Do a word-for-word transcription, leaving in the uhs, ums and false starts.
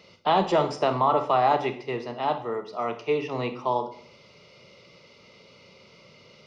Adjuncts that modify adjectives and adverbs are occasionally called